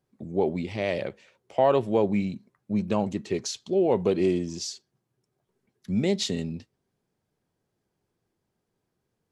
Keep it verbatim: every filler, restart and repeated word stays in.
what we have. Part of what we we don't get to explore, but is mentioned